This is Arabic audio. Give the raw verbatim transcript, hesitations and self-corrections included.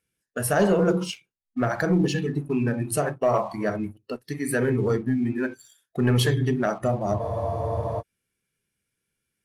بس عايز اقول لك ش- مع كم المشاكل دي كنا بنساعد بعض، يعني كنت افتكر زمان قريبين مننا كنا مشاكل دي بنعدها مع بعض.